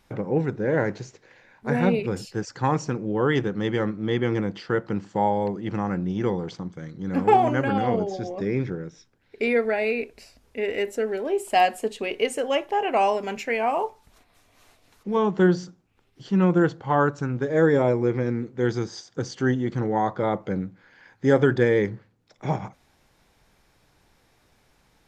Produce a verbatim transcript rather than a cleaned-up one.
but over there, I just I have Right. like this constant worry that maybe I'm maybe I'm gonna trip and fall even on a needle or something. You know, you Oh never know. It's just no. dangerous. You're right. It, it's a really sad situation. Is it like that at all in Montreal? Well, there's, you know, there's parts in the area I live in. There's a, s- a street you can walk up, and the other day, oh,